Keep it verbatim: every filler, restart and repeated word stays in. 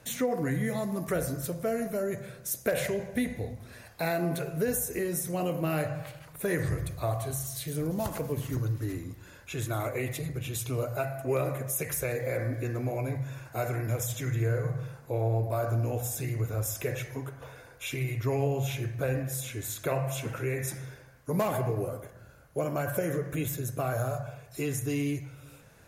Extraordinary. You are in the presence of very, very special people. And this is one of my favourite artists. She's a remarkable human being. She's now eighty, but she's still at work at six a.m. in the morning, either in her studio or by the North Sea with her sketchbook. She draws, she paints, she sculpts, she creates remarkable work. One of my favourite pieces by her is the